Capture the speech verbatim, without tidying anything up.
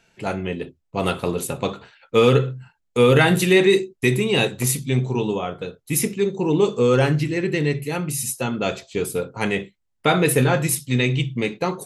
denmeli bana kalırsa. Bak öğ- öğrencileri dedin ya, disiplin kurulu vardı. Disiplin kurulu öğrencileri denetleyen bir sistemdi açıkçası. Hani ben mesela disipline gitmekten